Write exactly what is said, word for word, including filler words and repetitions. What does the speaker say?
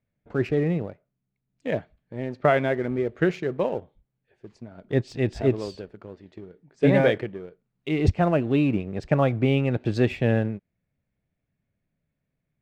appreciate it anyway. Yeah, and it's probably not going to be appreciable if it's not. It's it's have it's a little difficulty to it because anybody know, could do it. It's kind of like leading. It's kind of like being in a position.